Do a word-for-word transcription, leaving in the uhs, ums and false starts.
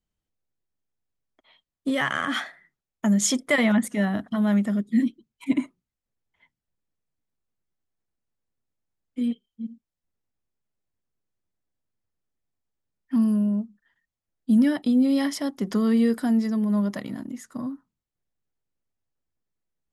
いやー、あの、知ってはいますけど、あんま見たことない。えうん。犬、犬夜叉ってどういう感じの物語なんですか？